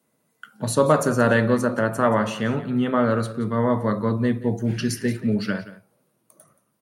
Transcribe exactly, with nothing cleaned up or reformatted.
"Osoba Cezarego zatracała się i niemal rozpływała w łagodnej, powłóczystej chmurze."